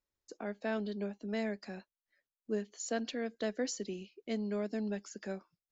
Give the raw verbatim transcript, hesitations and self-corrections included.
are found in North America, with center of diversity in northern Mexico.